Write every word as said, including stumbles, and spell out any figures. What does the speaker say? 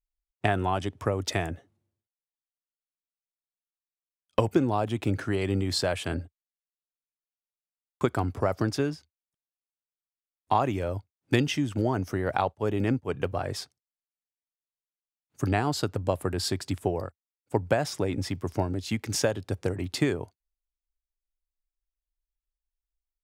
and Logic Pro ten. Open Logic and create a new session. Click on Preferences, Audio, then choose one for your output and input device. For now, set the buffer to sixty-four. For best latency performance, you can set it to thirty-two.